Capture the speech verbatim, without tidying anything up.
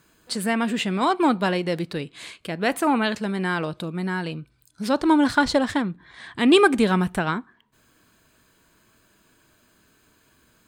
שזה משהו שמאוד מאוד בא לידי ביטוי, כי את בעצם אומרת למנהלות או מנהלים, זאת הממלכה שלכם. אני מגדירה מטרה,